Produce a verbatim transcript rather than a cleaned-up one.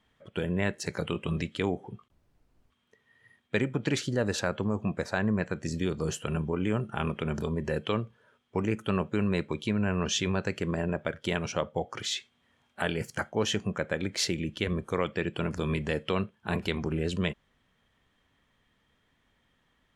από το εννέα τοις εκατό των δικαιούχων. Περίπου τρεις χιλιάδες άτομα έχουν πεθάνει μετά τις δύο δόσεις των εμβολίων, άνω των εβδομήντα ετών, πολλοί εκ των οποίων με υποκείμενα νοσήματα και με ανεπαρκή ανοσοαπόκριση. Άλλοι επτακόσιοι έχουν καταλήξει σε ηλικία μικρότερη των εβδομήντα ετών, αν και εμβολιασμένοι.